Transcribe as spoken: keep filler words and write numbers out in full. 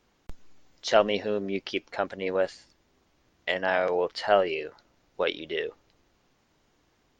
Tell me whom you keep company with, and I will tell you what you do.